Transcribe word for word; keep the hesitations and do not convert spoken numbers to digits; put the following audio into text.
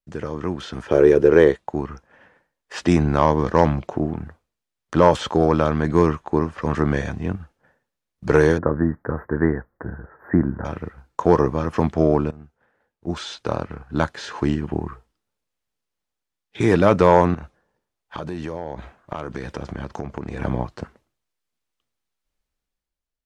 av rosenfärgade räkor, stinna av romkorn, glasskålar med gurkor från Rumänien, bröd av vitaste vete, sillar, korvar från Polen, ostar, laxskivor. Hela dagen hade jag arbetat med att komponera maten.